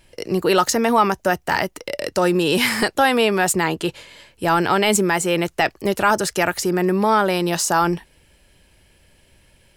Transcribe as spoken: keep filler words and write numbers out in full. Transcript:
niin kuin iloksemme huomattu, että, että toimii, toimii myös näinkin. Ja on, on ensimmäisiä nyt, nyt rahoituskierroksia mennyt maaliin, jossa on